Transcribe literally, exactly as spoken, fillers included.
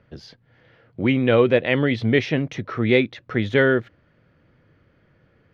We know that Emery's mission to create, preserve,